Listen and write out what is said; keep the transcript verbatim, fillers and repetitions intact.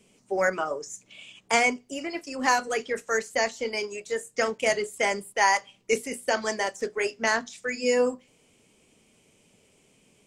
foremost. And even if you have like your first session and you just don't get a sense that this is someone that's a great match for you,